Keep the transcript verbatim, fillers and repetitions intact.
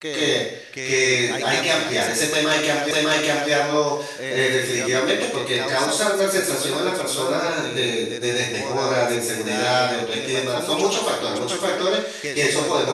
que, que, que hay, hay que ampliar. Ese tema hay que, ese tema hay que ampliarlo eh, definitivamente, porque causa una sensación en las personas de desmejora, de, de, de inseguridad, de autoestima. Son muchos factores, muchos factores que eso podemos